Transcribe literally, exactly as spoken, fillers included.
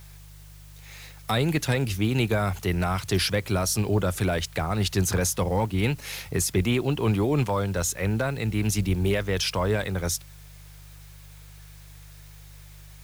Ein Getränk weniger, den Nachtisch weglassen oder vielleicht gar nicht ins Restaurant gehen. S P D und Union wollen das ändern, indem sie die Mehrwertsteuer in Restaurants